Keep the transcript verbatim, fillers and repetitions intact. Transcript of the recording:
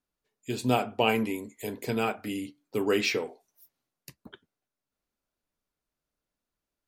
is not binding and cannot be the ratio.